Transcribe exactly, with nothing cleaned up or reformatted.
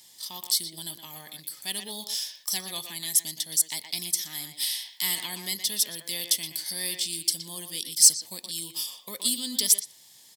talk to one of our incredible Clever Girl Finance mentors at any time. And our mentors are there to encourage you, to motivate you, to support you, or even just